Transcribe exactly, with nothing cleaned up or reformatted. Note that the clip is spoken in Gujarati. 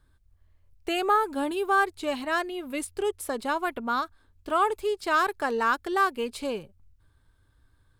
તેમાં ઘણીવાર ચહેરાની વિસ્તૃત સજાવટમાં ત્રણથી ચાર કલાક લાગે છે.